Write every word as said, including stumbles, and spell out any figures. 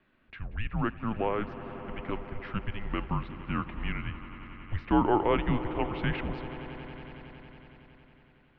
to redirect their lives and become contributing members of their community. We start our audio with a conversation with someone.